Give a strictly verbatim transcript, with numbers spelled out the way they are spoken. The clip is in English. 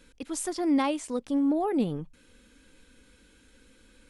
It was such a nice-looking morning.